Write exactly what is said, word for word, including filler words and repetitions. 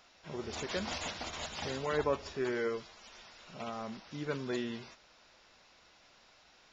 over the chicken, and we're able to um, evenly